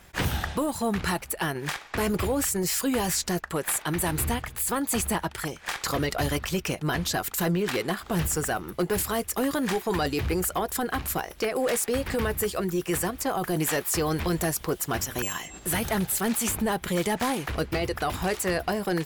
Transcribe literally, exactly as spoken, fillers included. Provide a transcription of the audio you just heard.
Bochum packt an. Beim großen Frühjahrsstadtputz am Samstag, zwanzigsten April. Trommelt eure Clique, Mannschaft, Familie, Nachbarn zusammen und befreit euren Bochumer Lieblingsort von Abfall. Der U S B kümmert sich um die gesamte Organisation und das Putzmaterial. Seid am zwanzigsten April dabei und meldet noch heute euren